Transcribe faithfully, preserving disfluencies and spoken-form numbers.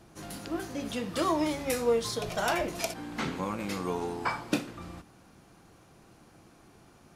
What did you do when you were so tired? Morning roll.